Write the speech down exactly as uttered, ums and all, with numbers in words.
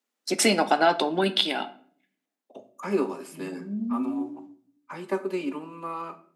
きついのかなと思いきや。北海道はですね、あの開拓でいろんな